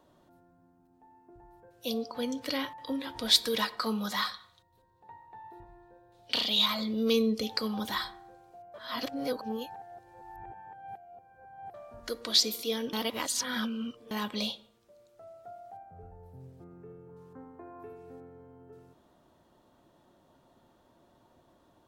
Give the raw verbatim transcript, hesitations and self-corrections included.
Encuentra una postura cómoda, realmente cómoda. Tu posición larga es agradable.